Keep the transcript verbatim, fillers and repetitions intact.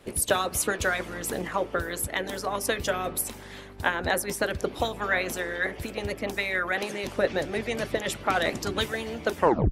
It's jobs for drivers and helpers, and there's also jobs um, as we set up the pulverizer, feeding the conveyor, running the equipment, moving the finished product, delivering the product.